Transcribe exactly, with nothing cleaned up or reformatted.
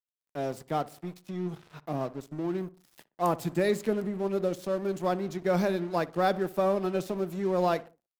as God speaks to you uh, this morning. Uh, today's going to be one of those sermons where I need you to go ahead and like grab your phone. I know some of you are like